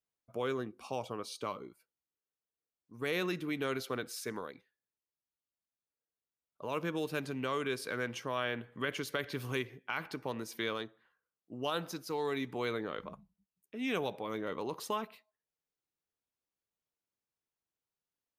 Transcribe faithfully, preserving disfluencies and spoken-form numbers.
boiling pot on a stove. Rarely do we notice when it's simmering. A lot of people will tend to notice and then try and retrospectively act upon this feeling once it's already boiling over. And you know what boiling over looks like.